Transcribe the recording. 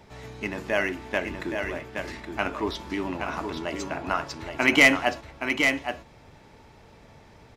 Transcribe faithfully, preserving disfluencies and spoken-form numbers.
in a very, very in a good very, way. Very good and of course, we all know what happened later that night. And again, at, and again, at